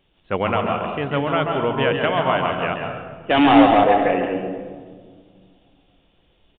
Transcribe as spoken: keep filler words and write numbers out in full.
ဇဝနပါအရှင်ဇဝနကိုတော်ဘုရားကျမ်းပါပါလားဗျာကျမ်းပါပါလေခင်ဗျ